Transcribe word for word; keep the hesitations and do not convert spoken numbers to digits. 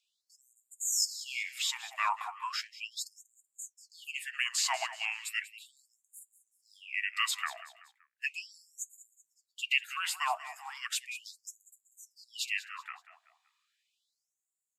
You've sold our promotion. If it means someone owns them, want a discount. To decrease their overall expense. Standard.